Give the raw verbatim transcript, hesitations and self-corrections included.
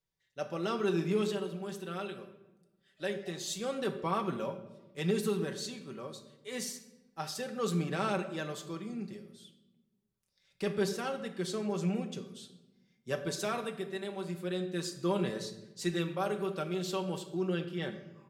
La palabra de Dios ya nos muestra algo. La intención de Pablo en estos versículos es hacernos mirar y a los corintios que a pesar de que somos muchos y a pesar de que tenemos diferentes dones, sin embargo también somos uno en quién,